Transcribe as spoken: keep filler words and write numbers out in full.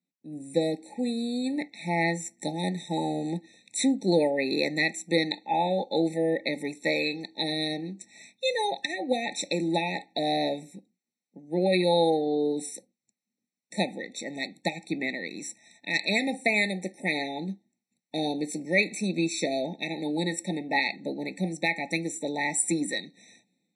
the queen has gone home to glory, and that's been all over everything. Um, you know, I watch a lot of royals coverage and like documentaries. I am a fan of The Crown. Um, it's a great T V show. I don't know when it's coming back, but when it comes back, I think it's the last season.